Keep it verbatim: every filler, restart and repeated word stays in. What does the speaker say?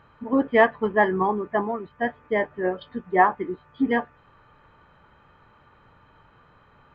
De nombreux théâtres allemands, notamment le Staatstheater Stuttgart et le Stiller